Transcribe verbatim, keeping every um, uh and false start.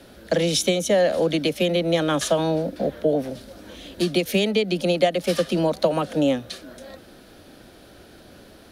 Resistência onde defende a nação, o povo, e defende a dignidade feita Timor Toma.